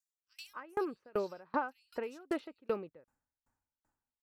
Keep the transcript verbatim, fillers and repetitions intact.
अयं सरोवरः त्रयोदश किलोमीटर्